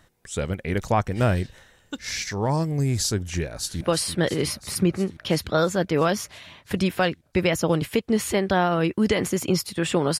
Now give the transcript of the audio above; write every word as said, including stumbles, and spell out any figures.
seven, eight o'clock at night, strongly suggest. Hvor smitten kan sprede sig, det er også, fordi folk bevæger sig rundt i fitnesscentre og i uddannelsesinstitutioner,